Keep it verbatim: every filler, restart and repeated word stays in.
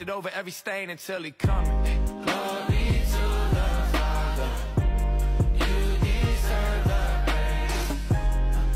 over every stain until he coming. Glory to the Father.